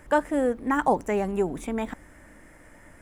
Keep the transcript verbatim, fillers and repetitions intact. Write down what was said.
ก็คือหน้าอกจะยังอยู่ใช่ไหมคะ